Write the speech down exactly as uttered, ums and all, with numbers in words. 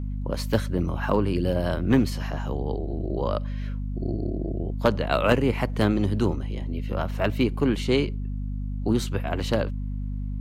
وأستخدمه وأحوله إلى ممسحة و... وقد أعري حتى من هدومه، يعني أفعل فيه كل شيء ويصبح على شاف